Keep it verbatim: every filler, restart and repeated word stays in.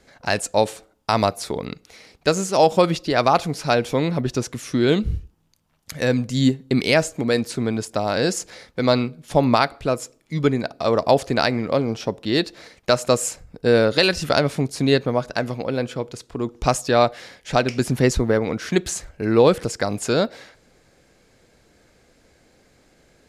als auf Amazon. Das ist auch häufig die Erwartungshaltung, habe ich das Gefühl, ähm, die im ersten Moment zumindest da ist, wenn man vom Marktplatz über den oder auf den eigenen Online-Shop geht, dass das äh, relativ einfach funktioniert. Man macht einfach einen Online-Shop, das Produkt passt ja, schaltet ein bisschen Facebook-Werbung und schnips, läuft das Ganze.